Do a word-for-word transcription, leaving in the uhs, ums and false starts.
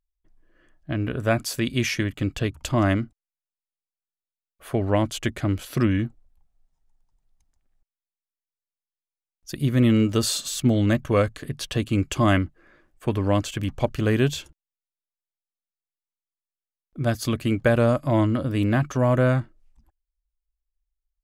And that's the issue. It can take time for routes to come through. So even in this small network, it's taking time for the routes to be populated. That's looking better on the N A T router.